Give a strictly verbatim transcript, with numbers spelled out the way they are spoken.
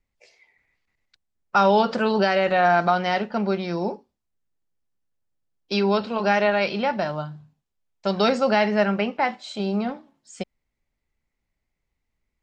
A outro lugar era Balneário Camboriú e o outro lugar era Ilhabela. Então, dois lugares eram bem pertinho.